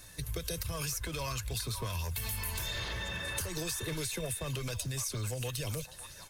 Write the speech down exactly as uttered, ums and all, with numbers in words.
Et peut-être un risque d'orage pour ce soir. Très grosse émotion en fin de matinée ce vendredi à Mont.